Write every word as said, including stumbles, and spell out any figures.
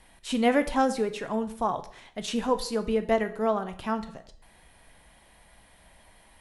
She never tells you it's your own fault, and she hopes you'll be a better girl on account of it.